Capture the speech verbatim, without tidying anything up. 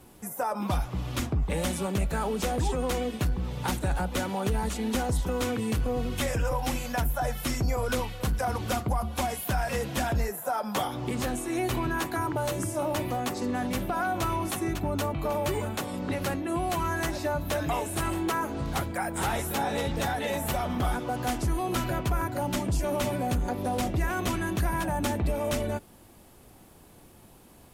Samba. Ezo meka uja shori. After apya moya chinja story. Kero mwina saifi nyolo. Kutaluka kwa kwa isare tane samba. Ija siku na kamba isoba. China nipama usiku noko. Never knew I should be samba. I started dance samba. Apaka chuma kapaka muchola. Hata wapiamo na kala na dola.